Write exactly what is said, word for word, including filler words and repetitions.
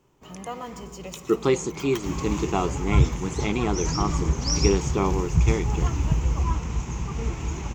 Replace the T's in Tim DeVal's name with any other consonant to get a Star Wars character.